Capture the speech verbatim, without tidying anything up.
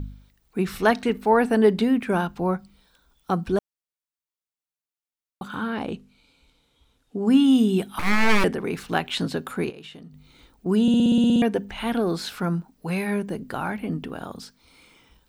reflected forth on a dewdrop or a blade high. We are the reflections of creation. We are the petals from where the garden dwells.